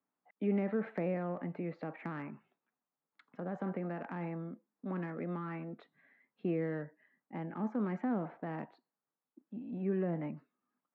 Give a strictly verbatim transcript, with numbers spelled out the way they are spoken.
you never fail until you stop trying. So that's something that I want to remind here, and also myself, that you're learning.